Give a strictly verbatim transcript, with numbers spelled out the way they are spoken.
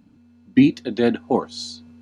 Beat a dead horse.